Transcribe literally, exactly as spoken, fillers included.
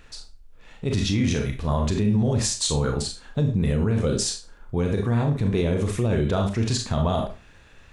It is usually planted in moist soils and near rivers, where the ground can be overflowed after it has come up.